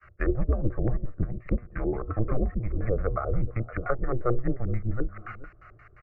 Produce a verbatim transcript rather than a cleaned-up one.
내부적으로 좋으실 수도 있겠죠. 성격 없이 기준에서 많이 있겠죠. 하지만 전진 분위기는